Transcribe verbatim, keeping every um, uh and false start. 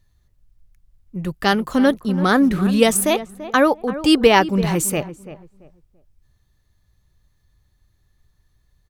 দোকানখনত ইমান ধূলি আছে আৰু অতি বেয়া গোন্ধাইছে।